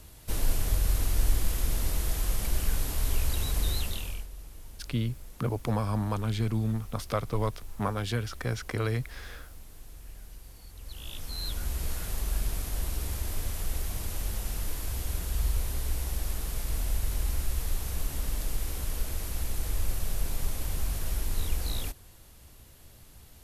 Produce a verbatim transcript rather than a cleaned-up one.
Nebo pomáhám manažerům nastartovat manažerské skilly.